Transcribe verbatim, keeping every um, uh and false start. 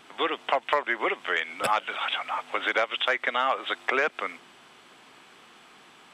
Would have probably would have been. I, I don't know. Was it ever taken out as a clip? And